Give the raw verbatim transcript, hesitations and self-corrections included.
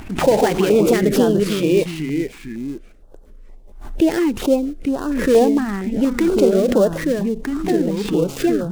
破坏别人家的金鱼池。第二天，河马又跟着罗伯特到了学校。